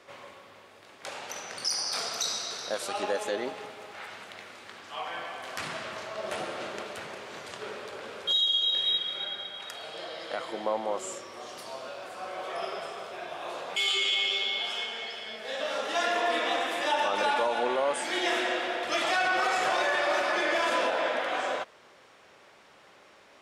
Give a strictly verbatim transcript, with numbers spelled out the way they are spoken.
Εύστοχη δεύτερη. Έχουμε όμως ο Ανδρικόβουλος.